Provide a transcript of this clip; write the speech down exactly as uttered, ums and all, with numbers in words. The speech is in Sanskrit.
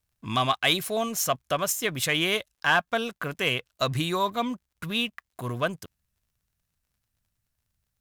मम ऐफोन् सप्तमस्य विषये आपल् कृते अभियोगं ट्वीट् कुर्वन्तु।